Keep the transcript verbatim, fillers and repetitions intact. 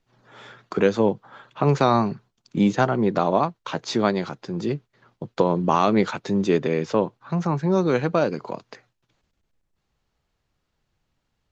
그래서 항상 이 사람이 나와 가치관이 같은지 어떤 마음이 같은지에 대해서 항상 생각을 해봐야 될 것 같아.